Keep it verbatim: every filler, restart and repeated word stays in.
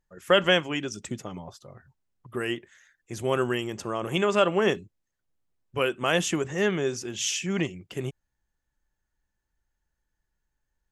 All right, Fred VanVleet is a two-time All-Star. Great. He's won a ring in Toronto. He knows how to win. But my issue with him is is shooting. Can he